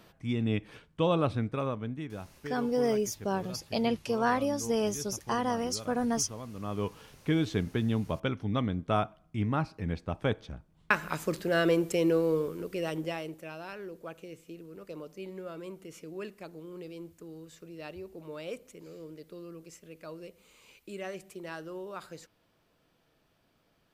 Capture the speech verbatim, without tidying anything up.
tiene todas las entradas vendidas. Cambio de disparos, en el que varios de estos árabes fueron abandonados, que desempeña un papel fundamental y más en esta fecha. Afortunadamente no, no quedan ya entradas, lo cual quiere decir bueno, que Motril nuevamente se vuelca con un evento solidario como este, ¿no? Donde todo lo que se recaude irá destinado a Jesús.